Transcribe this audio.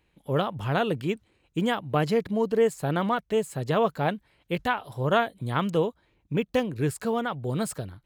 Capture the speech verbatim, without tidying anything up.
ᱚᱲᱟᱜ ᱵᱷᱟᱲᱟ ᱞᱟᱹᱜᱤᱫ ᱤᱧᱟᱹᱜ ᱵᱟᱡᱮᱴ ᱢᱩᱫᱽᱨᱮ ᱥᱟᱱᱟᱢᱟᱜ ᱛᱮ ᱥᱟᱡᱟᱣ ᱟᱠᱟᱱ ᱮᱴᱟᱜ ᱦᱚᱨᱟ ᱧᱟᱢ ᱫᱚ ᱢᱤᱫᱴᱟᱝ ᱨᱟᱹᱥᱠᱟᱹᱣᱟᱱᱟᱜ ᱵᱳᱱᱟᱥ ᱠᱟᱱᱟ ᱾